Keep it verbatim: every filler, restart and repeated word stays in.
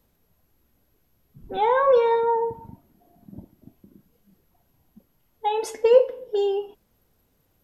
Meow meow. I'm sleepy.